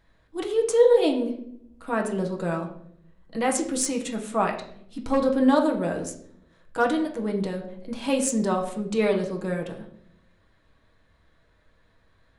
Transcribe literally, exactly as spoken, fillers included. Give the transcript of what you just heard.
"What are you doing?" cried the little girl, and as he perceived her fright, he pulled up another rose, got in at the window, and hastened off from dear little Gerda.